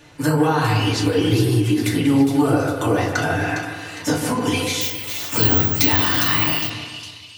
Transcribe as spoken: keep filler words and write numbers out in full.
The wise will leave you to your work, Wrecker. The foolish will die.